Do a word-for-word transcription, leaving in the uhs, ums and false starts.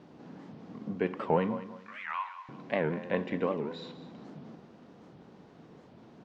Bitcoin, and anti-dollars.